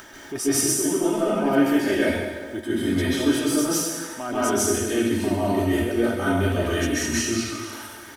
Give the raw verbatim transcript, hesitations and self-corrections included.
Ve siz bu konuda marifetiyle götürülmeye çalışırsanız maalesef evdeki mağduriyet ve anne babaya düşmüştür.